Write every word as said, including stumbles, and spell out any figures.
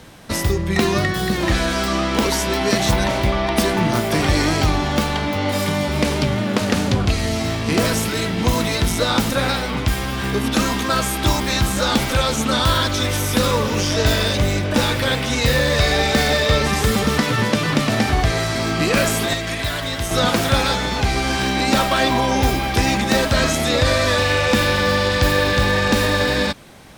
Наступила после вечной темноты. Если будет завтра, вдруг наступит завтра, значит все уже не так, как есть. Если грянет завтра, я пойму, ты где-то здесь.